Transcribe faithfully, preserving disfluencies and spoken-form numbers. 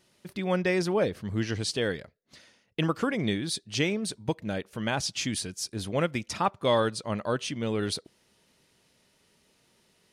fifty-one days away from Hoosier Hysteria. In recruiting news, James Bouknight from Massachusetts is one of the top guards on Archie Miller's